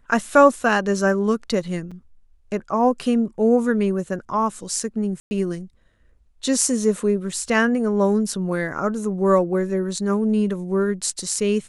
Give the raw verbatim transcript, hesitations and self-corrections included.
I felt that as I looked at him. It all came over me with an awful, sickening feeling, just as if we were standing alone somewhere out of the world where there was no need of words to say